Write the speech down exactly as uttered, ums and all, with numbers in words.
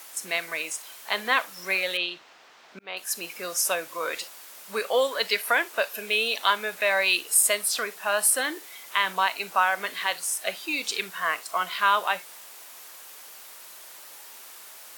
its memories, and that really makes me feel so good. We all are different, but for me, I'm a very sensory person, and my environment has a huge impact on how I